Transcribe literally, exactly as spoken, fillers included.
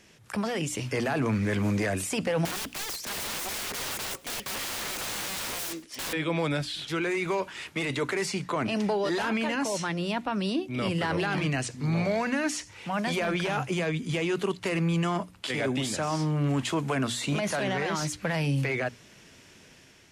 ¿Cómo se dice? El álbum del mundial. Sí, pero... Te digo monas. Yo le digo, mire, yo crecí con en Bogotá, láminas. Calcomanía para mí no, y láminas. Láminas, no. monas, monas y había y, había y hay otro término que Pegatinas. Usaban mucho, bueno, sí, Me tal suena, vez. No, es por ahí. Pegatinas.